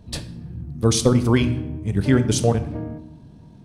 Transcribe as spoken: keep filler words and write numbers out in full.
Verse thirty-three in your hearing this morning.